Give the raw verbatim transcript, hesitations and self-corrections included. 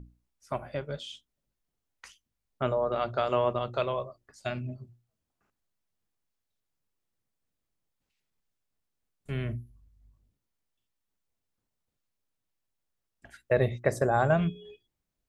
صح يا باشا. على وضعك على وضعك على وضعك ثانية. امم في تاريخ كأس العالم.